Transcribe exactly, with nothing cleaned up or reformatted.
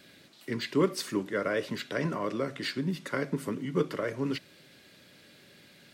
Im Sturzflug erreichen Steinadler Geschwindigkeiten von über dreihundert